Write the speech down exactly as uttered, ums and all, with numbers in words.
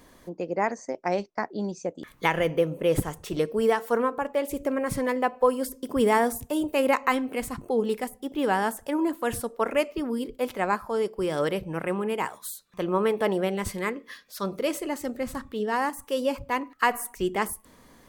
integrarse a esta iniciativa. La red de empresas Chile Cuida forma parte del Sistema Nacional de Apoyos y Cuidados e integra a empresas públicas y privadas en un esfuerzo por retribuir el trabajo de cuidadores no remunerados. Hasta el momento, a nivel nacional, son trece las empresas privadas que ya están adscritas.